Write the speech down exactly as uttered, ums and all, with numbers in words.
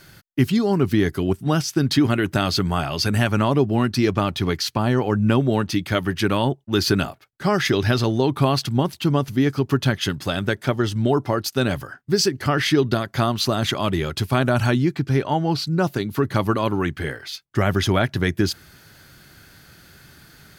If you own a vehicle with less than two hundred thousand miles and have an auto warranty about to expire or no warranty coverage at all, listen up. CarShield has a low-cost month-to-month vehicle protection plan that covers more parts than ever. Visit carshield.com slash audio to find out how you could pay almost nothing for covered auto repairs. Drivers who activate this